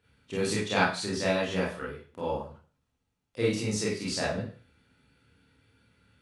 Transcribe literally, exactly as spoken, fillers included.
Joseph Jacques Césaire Geoffroy, born eighteen sixty-seven.